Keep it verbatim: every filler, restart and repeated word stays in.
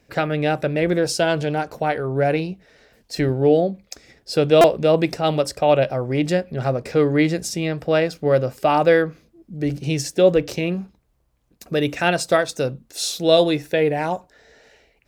coming up, and maybe their sons are not quite ready to rule. So they'll they'll become what's called a, a regent. You'll have a co-regency in place where the father, he's still the king, but he kind of starts to slowly fade out.